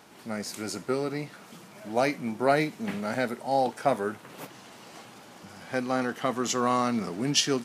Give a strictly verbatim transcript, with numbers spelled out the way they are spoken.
Nice visibility, light and bright, and I have it all covered. The headliner covers are on, the windshield